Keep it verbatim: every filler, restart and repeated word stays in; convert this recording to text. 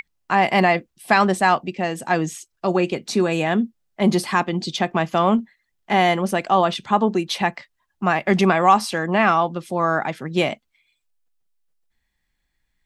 I, and I found this out because I was awake at two a.m. and just happened to check my phone and was like, oh, I should probably check my or do my roster now before I forget.